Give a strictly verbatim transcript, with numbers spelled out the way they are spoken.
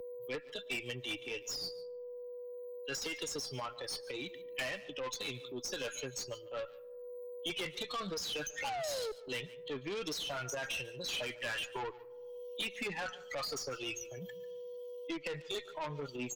with the payment details. The status is marked as paid and it also includes a reference number. You can click on this reference link to view this transaction in the Stripe dashboard. If you have to process a refund, you can click on the refund